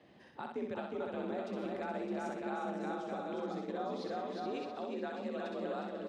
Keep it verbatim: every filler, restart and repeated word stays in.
A temperatura promete ficar aí nessa casa de quatorze graus e a umidade relativa do ar